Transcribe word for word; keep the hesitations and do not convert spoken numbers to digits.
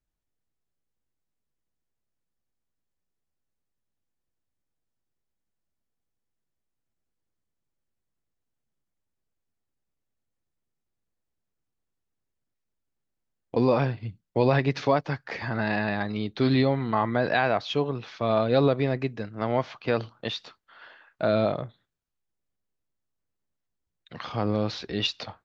والله والله جيت في وقتك. انا يعني طول اليوم عمال قاعد على الشغل، فيلا بينا جدا، انا موافق، يلا قشطة. آه خلاص قشطة.